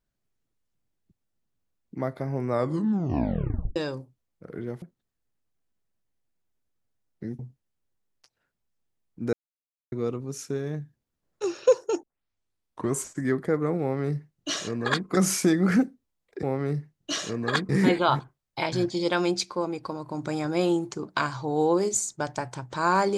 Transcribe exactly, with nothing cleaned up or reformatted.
Macarronado. Não. Eu já Agora você conseguiu quebrar um homem. Eu não consigo. Homem. Eu não. Mas, ó, a gente geralmente come como acompanhamento arroz, batata palha.